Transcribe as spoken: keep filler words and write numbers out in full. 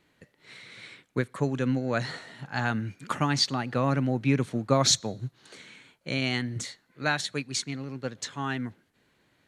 We've called a more um, Christ-like God, a more beautiful gospel. And last week we spent a little bit of time